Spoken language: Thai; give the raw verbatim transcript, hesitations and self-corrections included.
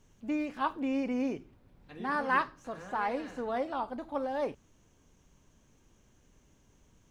ดีครับดีดีน่ารักสดใสสวยหล่อกันทุกคนเลย